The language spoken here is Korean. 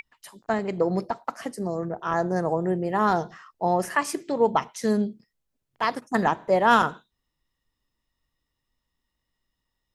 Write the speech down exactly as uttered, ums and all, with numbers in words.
적당하게 너무 딱딱하지 않은 얼음이랑 어, 사십 도로 맞춘 따뜻한 라떼랑